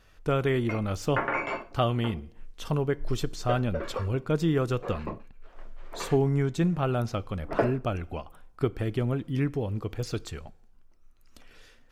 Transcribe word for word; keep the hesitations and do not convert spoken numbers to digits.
달에 일어나서 다음해인 천오백구십사 년 정월까지 이어졌던 송유진 반란 사건의 발발과 그 배경을 일부 언급했었지요.